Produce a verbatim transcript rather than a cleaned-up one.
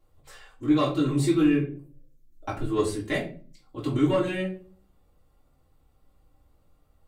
우리가 어떤 음식을 앞에 두었을 때, 어떤 물건을